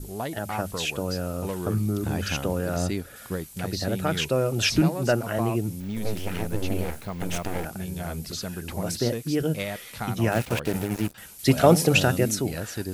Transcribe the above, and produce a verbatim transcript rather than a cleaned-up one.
Erbschaftssteuer, Vermögensteuer, Kapitalertragssteuer und es stünden dann einige Steuereinnahmen. Was wäre Ihre Idealvorstellung? Sie, Sie trauen es dem Staat ja zu.